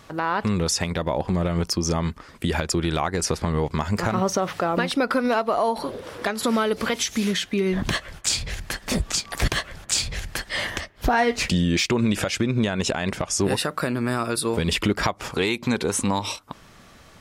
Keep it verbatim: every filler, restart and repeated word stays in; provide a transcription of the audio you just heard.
Das hängt aber auch immer damit zusammen, wie halt so die Lage ist, was man überhaupt machen kann. Hausaufgaben. Manchmal können wir aber auch ganz normale Brettspiele spielen. Falsch. Die Stunden, die verschwinden ja nicht einfach so. Ja, ich habe keine mehr, also. Wenn ich Glück habe, regnet es noch.